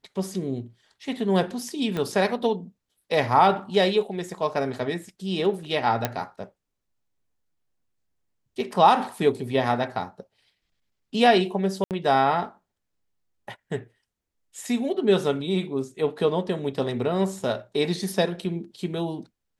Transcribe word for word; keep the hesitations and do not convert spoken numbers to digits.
Tipo assim, gente, não é possível. Será que eu tô errado? E aí eu comecei a colocar na minha cabeça que eu vi errado a carta. Porque claro que fui eu que vi errado a carta. E aí começou a me dar. Segundo meus amigos, eu que eu não tenho muita lembrança, eles disseram que, que meu